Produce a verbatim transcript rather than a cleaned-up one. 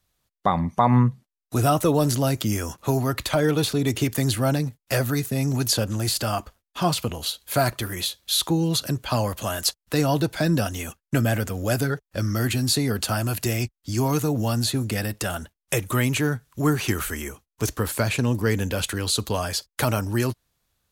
Pam, pam. Without the ones like you, who work tirelessly to keep things running, everything would suddenly stop. Hospitals, factories, schools, and power plants, they all depend on you. No matter the weather, emergency, or time of day, you're the ones who get it done. At Grainger, we're here for you. With professional-grade industrial supplies, count on real...